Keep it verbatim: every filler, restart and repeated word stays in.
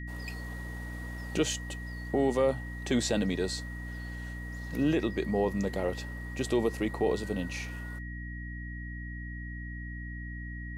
Just over two centimetres. A little bit more than the garret. Just over three quarters of an inch.